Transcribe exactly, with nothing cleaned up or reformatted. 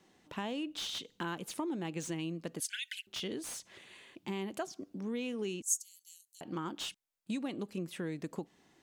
page. Uh, it's from a magazine, but there's no pictures, and it doesn't really stand out that much. You went looking through the cook